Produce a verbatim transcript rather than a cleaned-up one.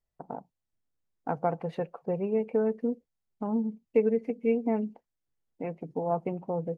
A parte da charcutaria, aquilo é tudo. É um frigorífico gigante. É tipo o walk-in closet.